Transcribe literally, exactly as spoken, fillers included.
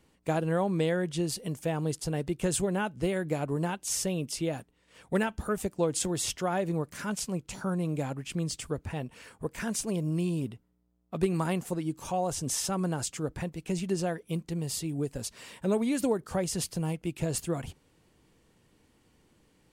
God, in our own marriages and families tonight, because we're not there, God. We're not saints yet. We're not perfect, Lord, so we're striving. We're constantly turning, God, which means to repent. We're constantly in need of being mindful that you call us and summon us to repent because you desire intimacy with us. And Lord, we use the word crisis tonight because throughout